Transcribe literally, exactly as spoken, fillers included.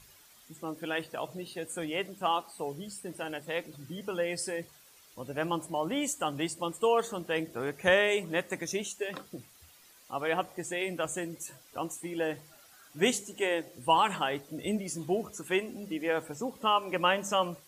muss man vielleicht auch nicht jetzt so jeden Tag so liest in seiner täglichen Bibellese. Oder wenn man es mal liest, dann liest man es durch und denkt, okay, nette Geschichte. Aber ihr habt gesehen, da sind ganz viele wichtige Wahrheiten in diesem Buch zu finden, die wir versucht haben, gemeinsam